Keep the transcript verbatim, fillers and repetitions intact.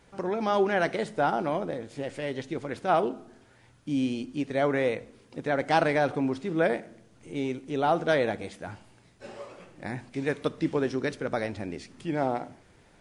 El problema una era aquesta, no? De fer gestió forestal i, i, treure, i treure càrrega del combustible, i, i l'altra era aquesta. Eh? Tindre tot tipus de joguets per apagar incendis. Quina,